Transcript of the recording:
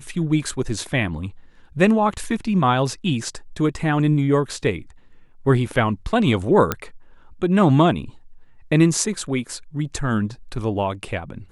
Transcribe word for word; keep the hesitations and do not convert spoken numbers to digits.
a few weeks with his family, then walked fifty miles east to a town in New York State, where he found plenty of work, but no money, and in six weeks returned to the log cabin.